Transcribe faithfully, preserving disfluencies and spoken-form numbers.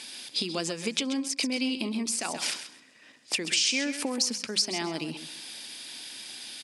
He was a vigilance committee in himself, through sheer force of personality.